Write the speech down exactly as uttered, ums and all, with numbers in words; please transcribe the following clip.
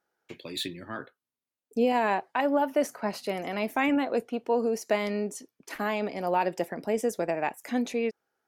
place in your heart? Yeah, I love this question. And I find that with people who spend time in a lot of different places, whether that's countries,